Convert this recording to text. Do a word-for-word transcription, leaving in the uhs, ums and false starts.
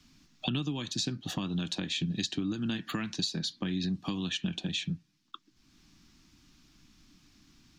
Another way to simplify the notation is to eliminate parenthesis by using Polish notation.